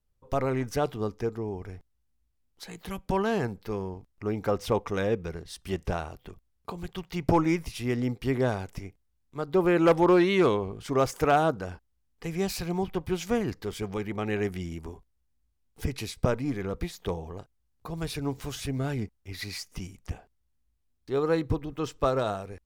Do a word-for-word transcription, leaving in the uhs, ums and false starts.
paralizzato dal terrore. «Sei troppo lento», lo incalzò Kleber, spietato, «come tutti i politici e gli impiegati. Ma dove lavoro io, sulla strada, devi essere molto più svelto se vuoi rimanere vivo». Fece sparire la pistola come se non fosse mai esistita. «Ti avrei potuto sparare»,